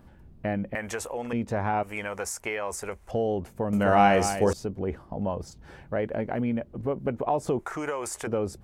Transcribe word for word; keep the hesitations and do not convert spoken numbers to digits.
and and just only to have, you know, the scales sort of pulled from their eyes, eyes forcibly almost, right? I, I mean, but, but also kudos to those